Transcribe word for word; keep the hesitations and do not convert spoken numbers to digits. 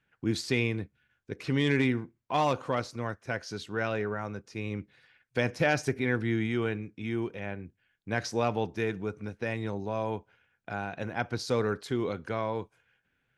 We've seen the community all across North Texas rally around the team. Fantastic interview you and you and Next Level did with Nathaniel Lowe uh, an episode or two ago.